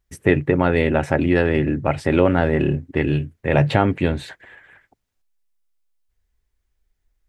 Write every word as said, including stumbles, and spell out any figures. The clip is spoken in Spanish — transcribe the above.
este, el tema de la salida del Barcelona del, del, de la Champions.